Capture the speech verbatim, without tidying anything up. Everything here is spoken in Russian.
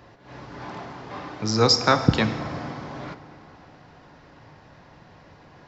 заставки